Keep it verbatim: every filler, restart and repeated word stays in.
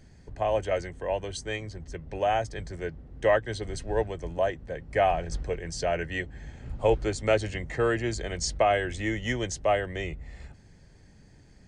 apologizing for all those things, and to blast into the darkness of this world with the light that God has put inside of you. Hope this message encourages and inspires you. You inspire me.